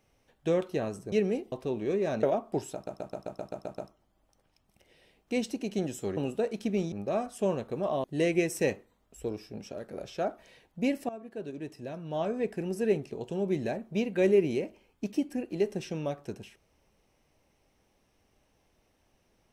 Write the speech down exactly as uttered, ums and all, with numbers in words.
dört yazdım. yirmi altı oluyor. Yani cevap Bursa. Geçtik ikinci sorumuzda. iki bin yılında son rakamı L G S soruşturmuş arkadaşlar. Bir fabrikada üretilen mavi ve kırmızı renkli otomobiller bir galeriye iki tır ile taşınmaktadır.